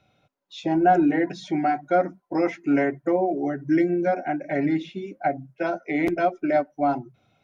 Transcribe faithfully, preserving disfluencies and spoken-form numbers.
Senna led Schumacher, Prost, Lotto, Wendlinger and Alesi at the end of lap one.